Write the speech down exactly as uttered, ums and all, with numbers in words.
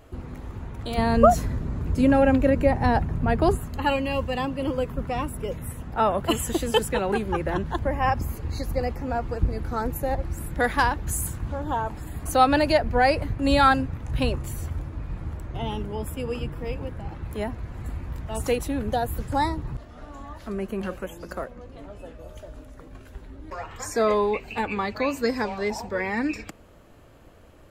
And do you know what I'm gonna get at Michael's? I don't know, but I'm gonna look for baskets. Oh, okay, so she's just gonna leave me then. Perhaps she's gonna come up with new concepts. Perhaps. Perhaps. So I'm gonna get bright neon paints. And we'll see what you create with that. Yeah. That's, Stay tuned. That's the plan. I'm making her push the cart. So at Michael's, they have this brand.